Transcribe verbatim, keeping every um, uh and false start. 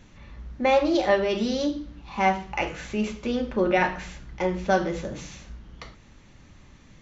many already have existing products and services